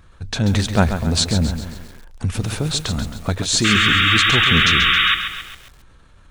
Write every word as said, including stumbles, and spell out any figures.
turned his back on the scanner, and for the first time I could see who he was talking to.